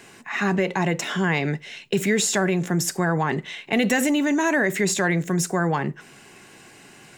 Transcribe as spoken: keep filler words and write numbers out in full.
habit at a time if you're starting from square one. And it doesn't even matter if you're starting from square one.